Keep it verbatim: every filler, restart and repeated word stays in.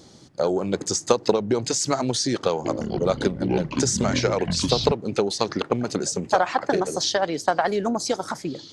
او انك تستطرب يوم تسمع موسيقى وهذا، ولكن انك تسمع شعر وتستطرب انت وصلت لقمه الاستمتاع. ترى حتى النص الشعري استاذ علي له موسيقى خفيه.